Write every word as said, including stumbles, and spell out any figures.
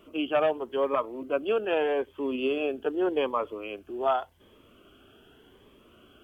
ဒီချာတော့မပြောတော့ဘူးတမျိုးနယ်ဆိုရင်တမျိုးနယ်မှာဆိုရင် तू က